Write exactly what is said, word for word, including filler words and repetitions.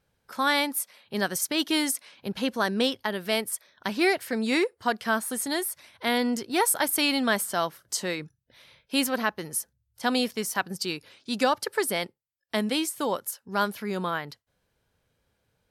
clients, in other speakers, in people I meet at events. I hear it from you, podcast listeners, and yes, I see it in myself too. Here's what happens. Tell me if this happens to you. You go up to present, and these thoughts run through your mind.